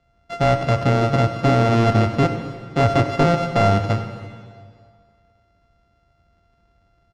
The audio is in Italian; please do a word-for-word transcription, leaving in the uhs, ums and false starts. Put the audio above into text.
La calibrazione di rete, la sezione stampa.